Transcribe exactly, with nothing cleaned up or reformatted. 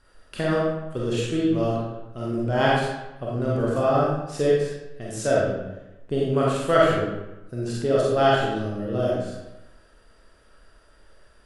Count for the street mud on the backs of number five, six, and seven, being much fresher than the scale splashes on their legs.